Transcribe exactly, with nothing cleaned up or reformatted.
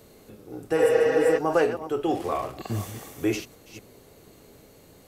Teica, man vajag to tūklādu. Bišķi.